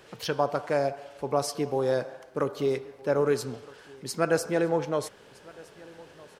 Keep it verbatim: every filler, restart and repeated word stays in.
a třeba také v oblasti boje proti terorismu. My jsme dnes měli možnost